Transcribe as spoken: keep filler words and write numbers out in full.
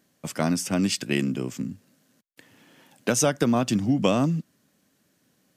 Afghanistan nicht drehen dürfen. Das sagte Martin Huber,